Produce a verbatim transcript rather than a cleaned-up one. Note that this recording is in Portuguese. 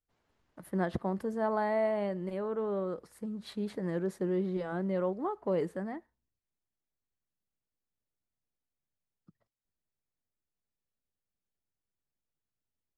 Afinal de contas, ela é neurocientista, neurocirurgiã, neuro alguma coisa, né?